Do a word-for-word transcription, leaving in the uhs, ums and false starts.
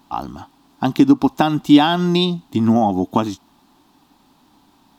Alma. Anche dopo tanti anni, di nuovo quasi